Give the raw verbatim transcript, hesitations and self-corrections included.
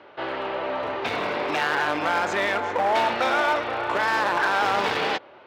Now I'm rising from the ground.